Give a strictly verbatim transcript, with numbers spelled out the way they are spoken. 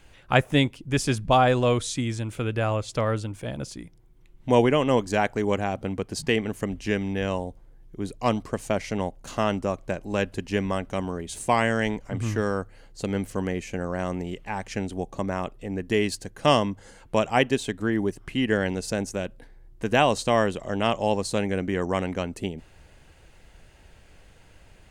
I think this is buy low season for the Dallas Stars in fantasy. Well, we don't know exactly what happened, but the statement from Jim Nill, it was unprofessional conduct that led to Jim Montgomery's firing. I'm mm-hmm. sure some information around the actions will come out in the days to come, but I disagree with Peter in the sense that the Dallas Stars are not all of a sudden going to be a run-and-gun team.